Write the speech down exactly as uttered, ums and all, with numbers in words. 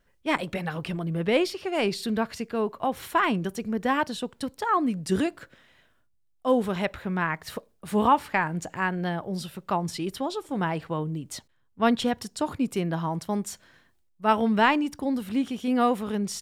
Ja, ik ben daar ook helemaal niet mee bezig geweest. Toen dacht ik ook, oh fijn, dat ik me daar dus ook totaal niet druk over heb gemaakt, voorafgaand aan uh, onze vakantie. Het was er voor mij gewoon niet. Want je hebt het toch niet in de hand. Want waarom wij niet konden vliegen ging over een